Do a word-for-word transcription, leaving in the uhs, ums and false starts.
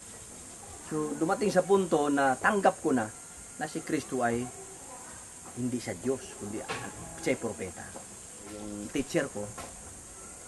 So, dumating sa punto na tanggap ko na na si Kristo ay hindi siya Diyos, kundi siya'y propeta. Yung teacher ko,